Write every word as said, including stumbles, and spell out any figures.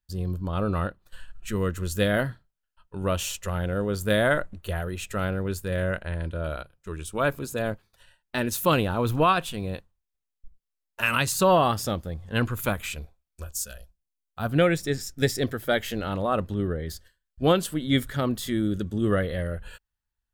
Museum of Modern Art. George was there. Russ Streiner was there. Gary Streiner was there. And uh, George's wife was there. And it's funny, I was watching it, and I saw something, an imperfection, let's say. I've noticed this, this imperfection on a lot of Blu-rays. Once we, you've come to the Blu-ray era,